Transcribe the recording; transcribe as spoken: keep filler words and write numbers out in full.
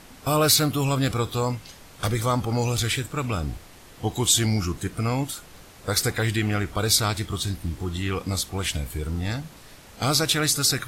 Ale jsem tu hlavně proto, abych vám pomohl řešit problém. Pokud si můžu tipnout, tak jste každý měli padesát procent podíl na společné firmě a začali jste se k